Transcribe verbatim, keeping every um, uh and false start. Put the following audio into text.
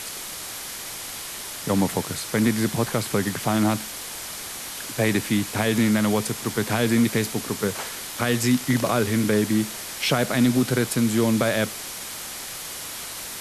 Yo, Motherfuckers, wenn dir diese Podcast-Folge gefallen hat, pay the fee, teile sie in deiner WhatsApp-Gruppe, teile sie in die Facebook-Gruppe, teile sie überall hin, Baby. Schreib eine gute Rezension bei App.